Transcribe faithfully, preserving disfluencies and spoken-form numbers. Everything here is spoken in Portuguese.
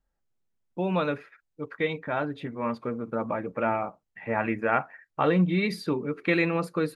Pô, mano, eu eu fiquei em casa, tive umas coisas do trabalho para realizar. Além disso, eu fiquei lendo umas coisas